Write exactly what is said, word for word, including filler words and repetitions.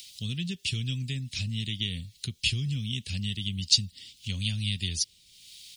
오늘은 이제 변형된 다니엘에게 그 변형이 다니엘에게 미친 영향에 대해서